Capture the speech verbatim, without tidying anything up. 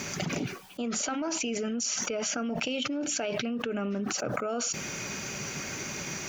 In summer seasons there are some occasional cycling tournaments across